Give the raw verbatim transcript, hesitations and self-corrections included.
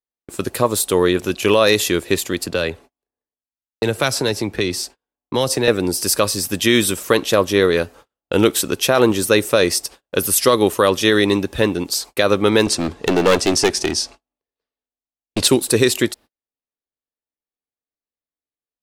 for the cover story of the July issue of History Today. In a fascinating piece, Martin Evans discusses the Jews of French Algeria and looks at the challenges they faced as the struggle for Algerian independence gathered momentum in the nineteen sixties. He talks to History